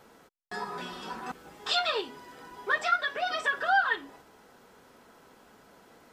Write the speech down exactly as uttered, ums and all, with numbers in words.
Kimmy! Matilda, babies are gone!